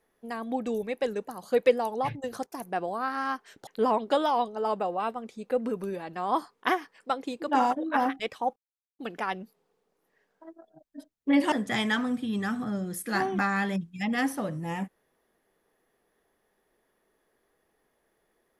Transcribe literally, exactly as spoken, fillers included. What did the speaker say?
น้ำบูดูไม่เป็นหรือเปล่าเคยไปลองรอบนึงเขาจัดแบบว่าลองก็ลองเราแบบว่าบางทีก็เบื่อเบื่อเนาะอ่ะบางทีก็เหรเป็นอเหรออาหารในท็อปเหมือนกันไม่ท้อสนใจนะบางทีเนาะเออสลัใช่ดบาร์อะไรอย่างเงี้ยน่าสนนะ